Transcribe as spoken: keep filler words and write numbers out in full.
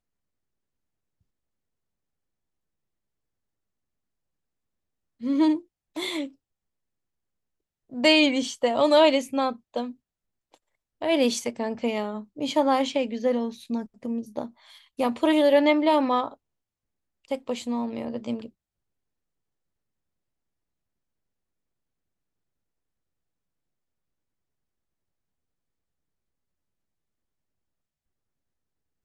Değil işte. Onu öylesine attım. Öyle işte kanka ya. İnşallah her şey güzel olsun hakkımızda. Ya projeler önemli ama tek başına olmuyor dediğim gibi.